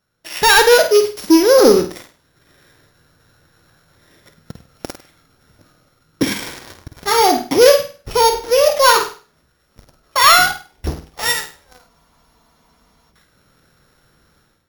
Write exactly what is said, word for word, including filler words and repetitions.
Shadow is cute. I give paprika.